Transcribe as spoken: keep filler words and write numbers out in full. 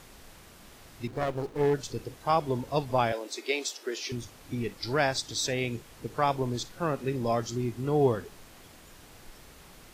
The Bible urged that the problem of violence against Christians be addressed, saying the problem is currently largely ignored.